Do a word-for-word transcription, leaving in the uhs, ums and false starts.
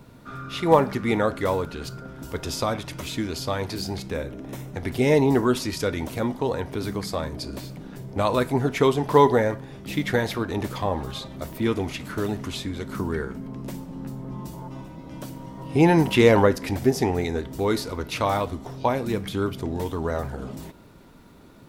She wanted to be an archaeologist, but decided to pursue the sciences instead, and began university studying chemical and physical sciences. Not liking her chosen program, she transferred into commerce, a field in which she currently pursues a career. Hina Jan writes convincingly in the voice of a child who quietly observes the world around her.